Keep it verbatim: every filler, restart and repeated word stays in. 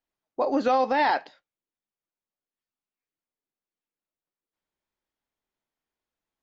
What was all that?